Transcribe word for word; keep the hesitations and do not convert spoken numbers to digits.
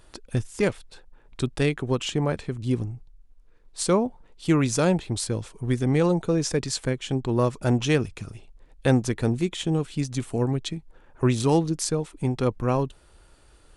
a theft to take what she might have given. So he resigned himself with a melancholy satisfaction to love angelically, and the conviction of his deformity resolved itself into a proud